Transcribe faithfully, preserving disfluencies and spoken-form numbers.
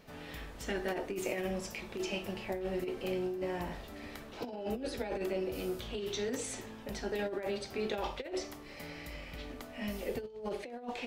so that these animals could be taken care of in uh, homes rather than in cages until they were ready to be adopted. And the little feral